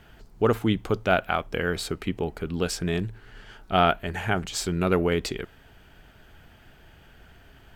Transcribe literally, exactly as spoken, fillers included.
What if we put that out there so people could listen in uh, and have just another way to